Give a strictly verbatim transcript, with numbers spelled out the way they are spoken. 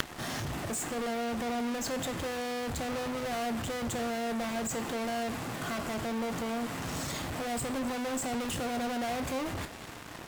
इसके अलावा अगर हमने सोचा कि चलो भी आज जो है बाहर से थोड़ा खाता कर लेते हैं, वैसे भी हमने सैंडविच वगैरह बनाए थे